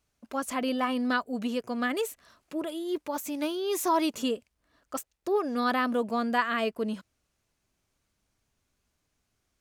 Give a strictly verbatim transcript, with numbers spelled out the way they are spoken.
पछाडि लाइनमा उभिएको मानिस पुरै पसिनैसरि थिए। कस्तो नराम्रो गन्ध आएको नि।